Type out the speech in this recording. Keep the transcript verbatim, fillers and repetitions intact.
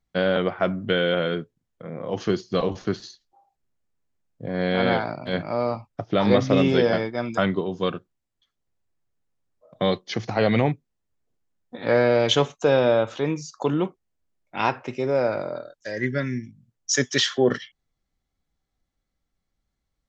أه بحب اوفيس ذا اوفيس. انا اه افلام الحاجات مثلا دي زي آه، جامده. هانج اوفر. اه شفت حاجه منهم؟ آه شفت فريندز كله، قعدت كده تقريبا ست شهور.